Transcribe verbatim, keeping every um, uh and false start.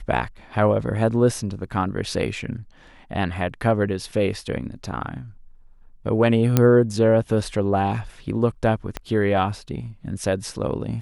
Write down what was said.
back, however, had listened to the conversation, and had covered his face during the time. But when he heard Zarathustra laugh, he looked up with curiosity and said slowly,